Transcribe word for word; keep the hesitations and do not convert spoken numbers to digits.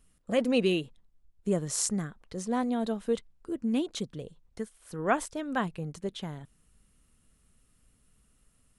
Let me be, the other snapped as Lanyard offered, good-naturedly, to thrust him back into the chair.